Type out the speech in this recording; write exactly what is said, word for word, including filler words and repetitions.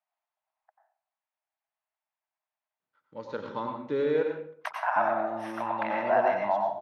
Monster Hunter. mm, no, no lo conozco.